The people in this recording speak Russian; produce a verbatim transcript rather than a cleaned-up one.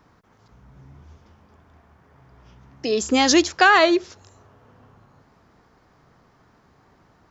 песня жить в кайф